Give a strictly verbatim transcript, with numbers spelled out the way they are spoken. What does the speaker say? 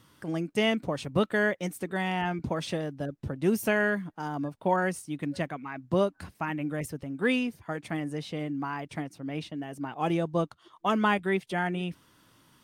LinkedIn, Portia Booker, Instagram, Portia the producer. Um, of course, you can check out my book, Finding Grace Within Grief, Her Transition, My Transformation. That's my audiobook on my grief journey.